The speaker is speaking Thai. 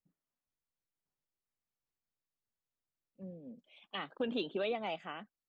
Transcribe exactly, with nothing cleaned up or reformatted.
อืมอ่ะคุณถิงคิดว่ายังไงคะ